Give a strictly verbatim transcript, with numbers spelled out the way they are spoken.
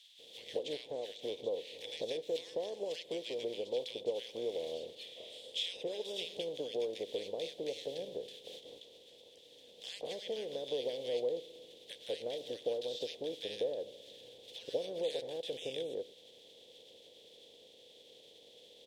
What your child fears most. And they said far more frequently than most adults realize, children seem to worry that they might be abandoned. I can remember laying awake at night before I went to sleep in bed, wondering what would happen to me if